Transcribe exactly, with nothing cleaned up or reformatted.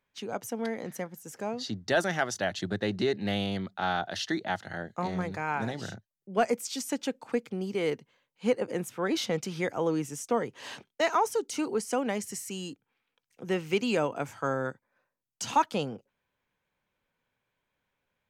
up somewhere in San Francisco? She doesn't have a statue, but they did name uh, a street after her. Oh in my gosh. The neighborhood. Well, it's just such a quick, needed hit of inspiration to hear Eloise's story. And also, too, it was so nice to see the video of her talking.